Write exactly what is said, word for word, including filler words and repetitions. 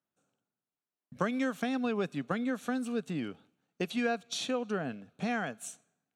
Bring your family with you. Bring your friends with you. If you have children, parents,